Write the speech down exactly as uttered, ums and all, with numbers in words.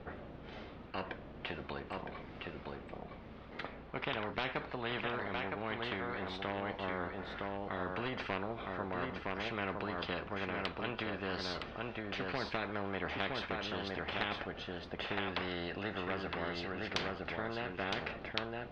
up to the blade up to the blade funnel. Okay, now we're back up the lever, okay, and we're going to install our install our bleed funnel from our Shimano bleed kit. We're going to undo this two point five millimeter hex, which is the cap, which is the to the lever reservoir. So we're going to turn that back, turn that